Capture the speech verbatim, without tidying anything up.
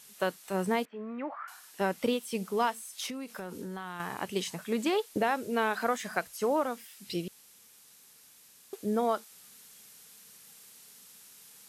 этот, знаете, нюх, третий глаз, чуйка на отличных людей, да, на хороших актеров, певиц. Но